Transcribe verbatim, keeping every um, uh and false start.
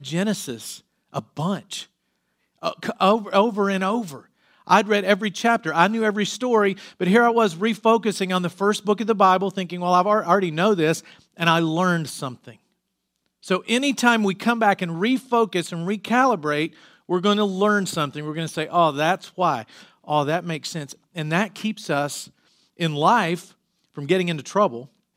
Genesis a bunch, uh, over, over and over. I'd read every chapter. I knew every story, but here I was refocusing on the first book of the Bible, thinking, well, I already know this, and I learned something. So anytime we come back and refocus and recalibrate, we're going to learn something. We're going to say, oh, that's why. Oh, that makes sense. And that keeps us in life from getting into trouble.